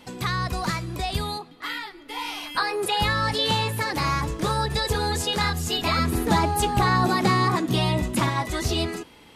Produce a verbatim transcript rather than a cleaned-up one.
타도 안 돼요. 안 돼. 언제 어디에서나 모두 조심합시다. 스와치카와 나 함께 차 조심.